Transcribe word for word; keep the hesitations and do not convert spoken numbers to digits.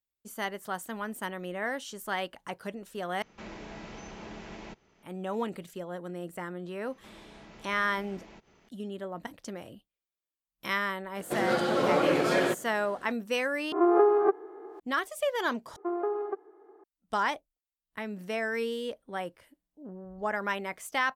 She said it's less than one centimeter. She's like, I couldn't feel it. And no one could feel it when they examined you. And you need a lumpectomy. And I said, okay. So I'm very, not to say that I'm cold, but I'm very like, what are my next steps?